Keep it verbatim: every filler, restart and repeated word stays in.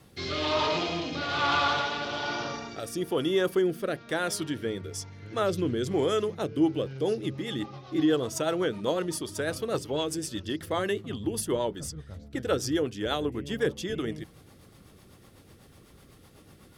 A Sinfonia foi um fracasso de vendas, mas no mesmo ano, a dupla Tom e Billy iria lançar um enorme sucesso nas vozes de Dick Farney e Lúcio Alves, que trazia um diálogo divertido entre